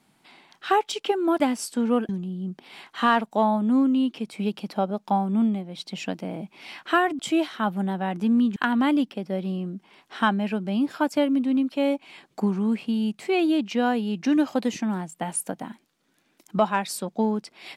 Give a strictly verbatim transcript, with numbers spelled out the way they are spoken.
هرچی که ما دستورالعملیم، هر قانونی که توی کتاب قانون نوشته شده، هر توی هوانوردی می عملی که داریم، همه رو به این خاطر میدونیم که گروهی توی یه جایی جون خودشون رو از دست دادن. با هر سقوط